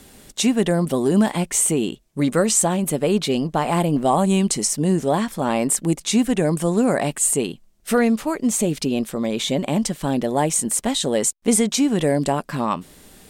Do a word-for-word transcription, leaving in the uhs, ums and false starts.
Juvederm Voluma X C. Reverse signs of aging by adding volume to smooth laugh lines with Juvederm Volure X C. For important safety information and to find a licensed specialist, visit Juvederm dot com.